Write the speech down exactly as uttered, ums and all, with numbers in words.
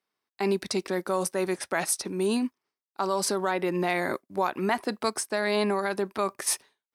any particular goals they've expressed to me. I'll also write in there what method books they're in or other books,